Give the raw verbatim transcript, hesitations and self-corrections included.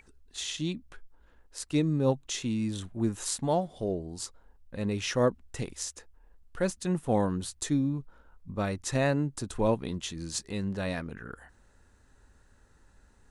sheep skim milk cheese with small holes and a sharp taste. Preston Farms two by ten to twelve inches in diameter.